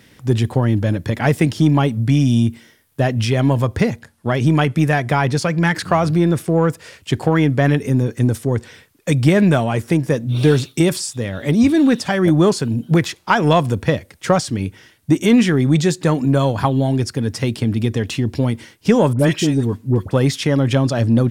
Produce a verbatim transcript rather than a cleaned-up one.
the Ja'Cory Bennett pick. I think he might be that gem of a pick, right? He might be that guy, just like Max Crosby in the fourth, Ja'Cory Bennett in the in the fourth. Again, though, I think that there's ifs there. And even with Tyree Wilson, which I love the pick, trust me, the injury, we just don't know how long it's going to take him to get there. To your point, he'll eventually re- replace Chandler Jones. I have no